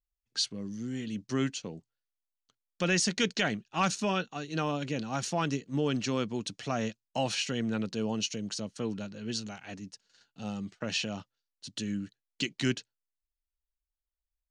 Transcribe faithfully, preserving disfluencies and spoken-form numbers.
were really brutal. But it's a good game. I find, you know, again, I find it more enjoyable to play it off stream than I do on stream because I feel that there is that added um, pressure to do get good.